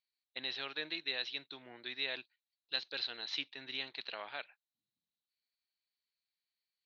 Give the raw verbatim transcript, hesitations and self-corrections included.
En ese orden de ideas y en tu mundo ideal, las personas sí tendrían que trabajar.